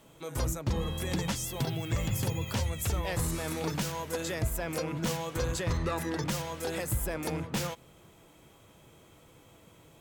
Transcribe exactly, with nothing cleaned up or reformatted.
بازم برو بنویس همونه ای تو با کامنتام اسممون نابه جنسمون نابه جندمون نابه حسمون